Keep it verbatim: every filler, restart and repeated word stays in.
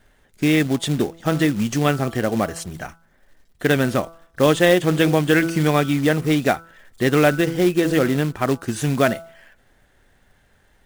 그의 모친도 현재 위중한 상태라고 말했습니다. 그러면서 러시아의 전쟁 범죄를 규명하기 위한 회의가 네덜란드 헤이그에서 열리는 바로 그 순간에